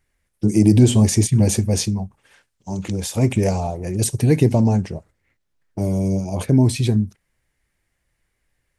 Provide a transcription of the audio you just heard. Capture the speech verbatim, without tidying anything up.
Et les deux sont accessibles assez facilement. Donc, euh, c'est vrai qu'il y a, il y a il y a ce côté-là qui est pas mal, tu vois. Euh, après, moi aussi, j'aime